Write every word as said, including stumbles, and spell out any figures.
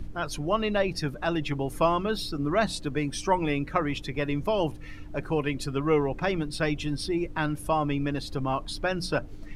That's one in eight of eligible farmers, and the rest are being strongly encouraged to get involved, according to the Rural Payments Agency and Farming Minister Mark Spencer.